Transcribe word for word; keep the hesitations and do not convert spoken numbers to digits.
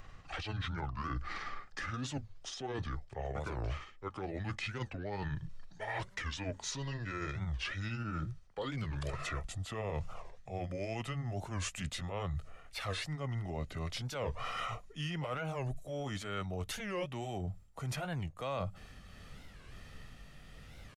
가장 중요한 게 계속 써야 돼요. 아, 그러니까 맞아요. 약간 어느 기간 동안 막 계속 쓰는 게 음. 제일 빨리 느는 것 같아요. 진짜 어, 뭐든 뭐 그럴 수도 있지만 자신감인 것 같아요. 진짜 이 말을 하고 이제 뭐 틀려도 괜찮으니까